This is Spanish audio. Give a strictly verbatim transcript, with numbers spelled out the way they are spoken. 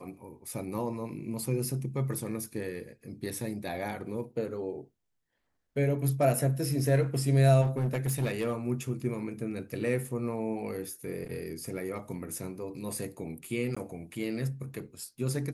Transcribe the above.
o, o sea, no, no, no soy de ese tipo de personas que empieza a indagar, ¿no? Pero, pero pues para serte sincero, pues sí me he dado cuenta que se la lleva mucho últimamente en el teléfono, este, se la lleva conversando, no sé con quién o con quiénes, porque pues yo sé que